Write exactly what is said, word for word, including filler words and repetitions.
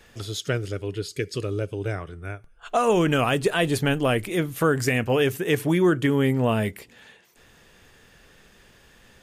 The strength level just gets sort of leveled out in that. Oh, no, I, I just meant like, if, for example, if if we were doing like,